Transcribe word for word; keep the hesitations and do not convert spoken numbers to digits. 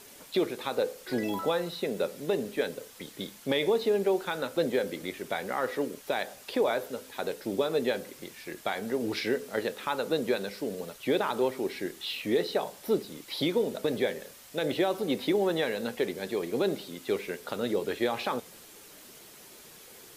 就是它的主观性的问卷的比例。美国新闻周刊呢，问卷比例是百分之二十五，在 Q S 呢，它的主观问卷比例是百分之五十，而且它的问卷的数目呢，绝大多数是学校自己提供的问卷人。那你学校自己提供问卷人呢，这里面就有一个问题，就是可能有的学校上